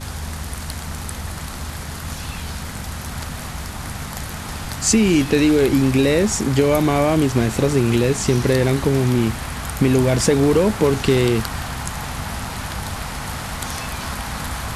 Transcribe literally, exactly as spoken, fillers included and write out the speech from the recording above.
Sí, te digo, inglés, yo amaba a mis maestras de inglés, siempre eran como mi, mi lugar seguro porque